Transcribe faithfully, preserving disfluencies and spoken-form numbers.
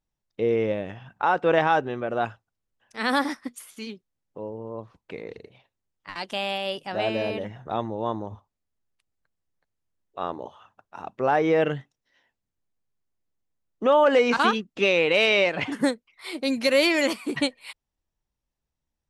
Eh, ah, tú eres admin, ¿verdad? Ah, sí. Ok. Ok, a Dale, ver. dale. Vamos, vamos. Vamos. A player. No le di Ah, sin querer. increíble.